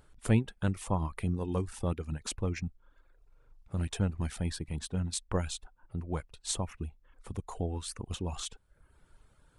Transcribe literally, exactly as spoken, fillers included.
Faint and far came the low thud of an explosion. Then I turned my face against Ernest's breast and wept softly for the cause that was lost.